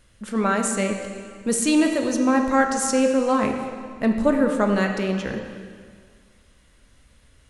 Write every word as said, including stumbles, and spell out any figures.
For my sake, meseemeth it was my part to save her life, and put her from that danger.